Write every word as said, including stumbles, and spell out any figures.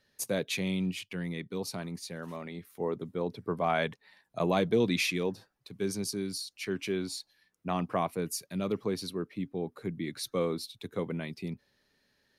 that change during a bill signing ceremony for the bill to provide a liability shield to businesses, churches, nonprofits, and other places where people could be exposed to COVID nineteen.